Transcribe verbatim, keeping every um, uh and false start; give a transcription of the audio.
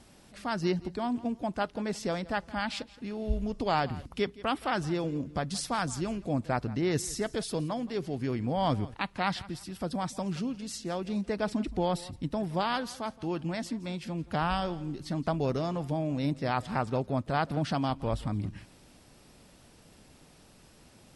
fazer, porque é um, um contrato comercial entre a Caixa e o mutuário. Porque para fazer um, para desfazer um contrato desse, se a pessoa não devolver o imóvel, a Caixa precisa fazer uma ação judicial de reintegração de posse. Então, vários fatores, não é simplesmente um carro, você não está morando, vão, entre aspas, rasgar o contrato, vão chamar a próxima família.